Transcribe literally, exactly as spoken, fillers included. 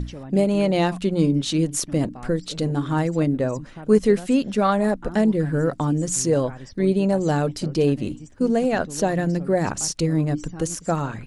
Many an afternoon she had spent perched in the high window, with her feet drawn up under her on the sill, reading aloud to Davy, who lay outside on the grass staring up at the sky.